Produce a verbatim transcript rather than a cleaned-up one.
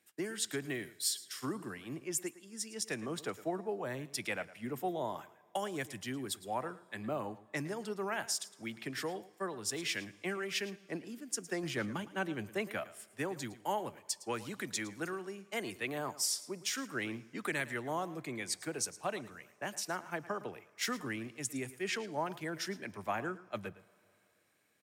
There's good news. TruGreen is the easiest and most affordable way to get a beautiful lawn. All you have to do is water and mow, and they'll do the rest. Weed control, fertilization, aeration, and even some things you might not even think of. They'll do all of it, while you can do literally anything else. With TruGreen, you can have your lawn looking as good as a putting green. That's not hyperbole. TruGreen is the official lawn care treatment provider of the